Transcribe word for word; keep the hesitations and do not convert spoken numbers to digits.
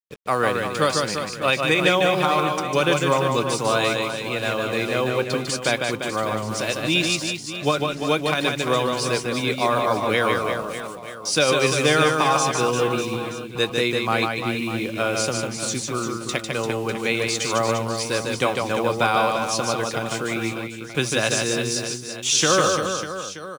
Already, Already trust, trust me. me. Like, like they know, know how, how what a drone looks like. You know, they know what to expect with drones. At least what what kind of drones that we are aware of. So, is there a possibility that they might be uh, some super techno advanced drones that we don't know about and some other country possesses? Sure.